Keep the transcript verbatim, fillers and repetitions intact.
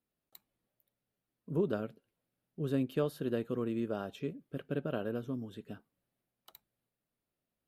Woodard usa inchiostri dai colori vivaci per preparare la sua musica.